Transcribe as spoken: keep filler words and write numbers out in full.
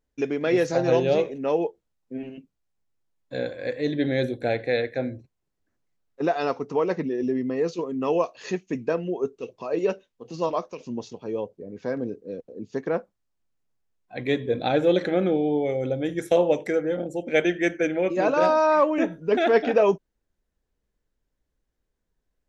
اللي بيميز هاني رمزي مسرحيات. ان هو. مم. آه، ايه اللي بيميزه ك... ك... كم؟ لا، انا كنت بقول لك اللي اللي بيميزه ان هو خفه دمه، التلقائيه بتظهر اكتر في المسرحيات، يعني فاهم ال- الفكره. جدا عايز اقول لك كمان، ولما يجي يصوت كده بيعمل صوت غريب جدا يموت من يا الضحك. لهوي، ده كفايه كده.